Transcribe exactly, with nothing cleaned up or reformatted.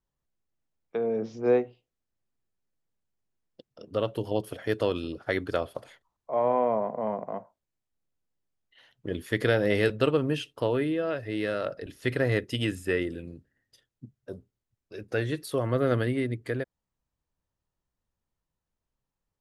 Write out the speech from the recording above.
آه، ازاي؟ ضربته وخبط في الحيطة والحاجب بتاعه اتفتح. اه اه اه. الفكرة هي الضربة مش قوية، هي الفكرة هي بتيجي ازاي، لأن التايجيتسو عامة لما نيجي نتكلم